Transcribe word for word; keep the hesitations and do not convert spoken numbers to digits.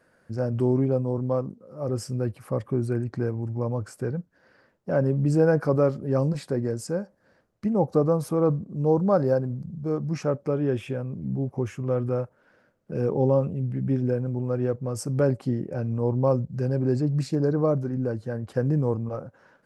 Yani doğruyla normal arasındaki farkı özellikle vurgulamak isterim. Yani bize ne kadar yanlış da gelse bir noktadan sonra normal, yani bö- bu şartları yaşayan, bu koşullarda e, olan birilerinin bunları yapması belki yani normal denebilecek bir şeyleri vardır illa ki, yani kendi normla